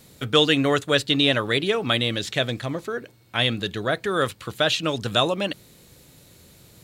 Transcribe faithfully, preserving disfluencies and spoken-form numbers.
Building Northwest Indiana Radio. My name is Kevin Comerford. I am the Director of Professional Development.